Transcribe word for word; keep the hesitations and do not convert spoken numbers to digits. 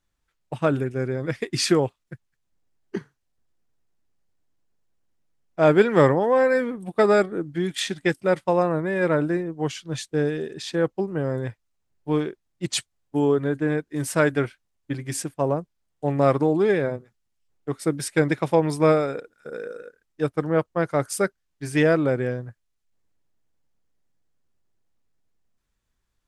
O halleder yani. İşi o. Ha, bilmiyorum ama hani bu kadar büyük şirketler falan hani herhalde boşuna işte şey yapılmıyor hani. Bu iç bu ne denir insider bilgisi falan onlarda oluyor yani. Yoksa biz kendi kafamızla e, yatırım yapmaya kalksak bizi yerler yani.